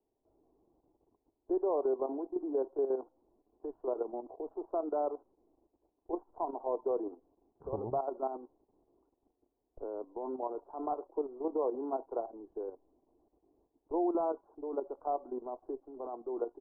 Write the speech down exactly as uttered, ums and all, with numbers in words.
اداره و مدیریت کشورمون خصوصا در استانها داریم که بعضا به عنوان تمرکز زدایی مطرح میشه. دولت دولت قبلی، من فکر میکنم دولت